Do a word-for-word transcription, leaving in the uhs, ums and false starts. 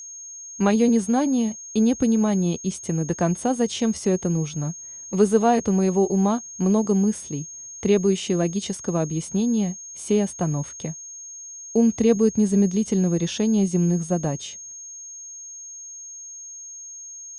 Мое незнание и непонимание истины до конца, зачем все это нужно, вызывает у моего ума много мыслей, требующие логического объяснения сей остановки. Ум требует незамедлительного решения земных задач.